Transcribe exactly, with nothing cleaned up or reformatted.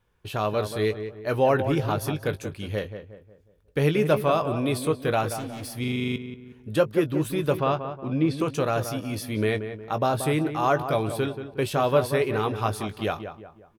पेशावर से अवार्ड भी हासिल कर चुकी है। पहली दफ़ा उन्नीस सौ तिरासी ईस्वी जबकि दूसरी दफ़ा उन्नीस सौ चौरासी ईस्वी में अब्बासीन आर्ट काउंसिल पेशावर से इनाम हासिल किया।